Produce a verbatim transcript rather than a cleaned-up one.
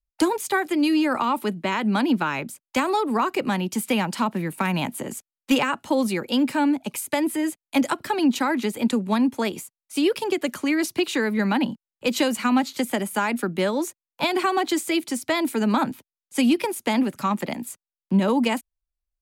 Don't start the new year off with bad money vibes. Download Rocket Money to stay on top of your finances. The app pulls your income, expenses, and upcoming charges into one place, so you can get the clearest picture of your money. It shows how much to set aside for bills and how much is safe to spend for the month, so you can spend with confidence. No guessing.